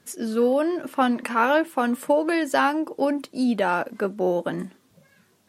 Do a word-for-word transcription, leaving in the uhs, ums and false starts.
Sohn von Karl von Vogelsang und Ida, geboren.